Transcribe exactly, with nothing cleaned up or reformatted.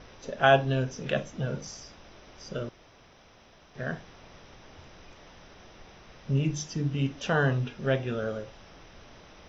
to add notes and get notes. So here needs to be turned regularly.